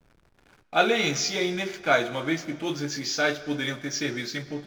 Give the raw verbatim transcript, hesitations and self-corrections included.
A lei em si é ineficaz, uma vez que todos esses sites poderiam ter serviços em português